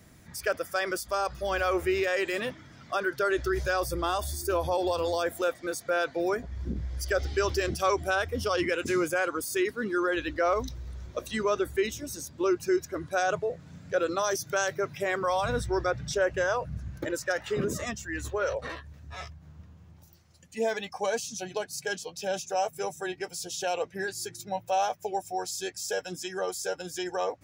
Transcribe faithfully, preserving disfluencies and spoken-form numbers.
It's got the famous five point oh V eight in it, under thirty-three thousand miles, so still a whole lot of life left in this bad boy. It's got the built-in tow package. All you got to do is add a receiver and you're ready to go. A few other features, it's Bluetooth compatible. Got a nice backup camera on it as we're about to check out, and it's got keyless entry as well. If you have any questions or you'd like to schedule a test drive, feel free to give us a shout up here at six one five, four four six, seven zero seven zero.